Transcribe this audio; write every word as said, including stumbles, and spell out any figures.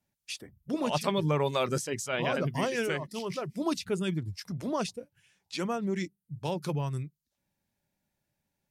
İşte bu maçı... Atamadılar onlar da seksen yani. Aynen, aynen atamadılar. Bu maçı kazanabilirdin. Çünkü bu maçta Jamal Murray balkabağının